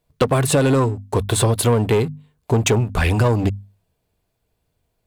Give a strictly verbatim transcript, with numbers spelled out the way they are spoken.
కొత్త పాఠశాలలో కొత్త సంవత్సరం అంటే కొంచెం భయంగా ఉంది.